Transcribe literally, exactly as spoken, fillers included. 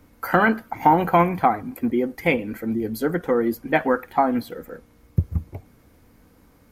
Current Hong Kong time can be obtained from the observatory's network time server.